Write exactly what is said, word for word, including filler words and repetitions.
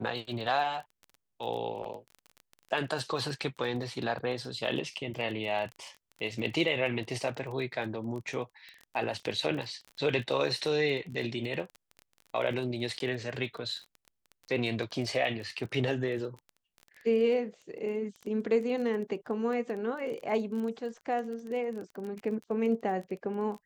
adinerada o tantas cosas que pueden decir las redes sociales que en realidad es mentira y realmente está perjudicando mucho a las personas. Sobre todo esto de, del dinero. Ahora los niños quieren ser ricos teniendo quince años. ¿Qué opinas de eso? Sí, es, es impresionante como eso, ¿no? Eh, Hay muchos casos de esos, como el que me comentaste, como